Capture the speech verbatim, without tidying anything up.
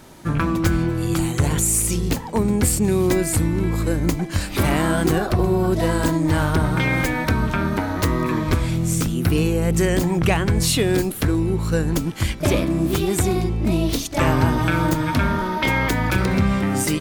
Lass sie uns nur suchen, ferne oder nah. Sie werden ganz schön fluchen, denn wir sind nicht da.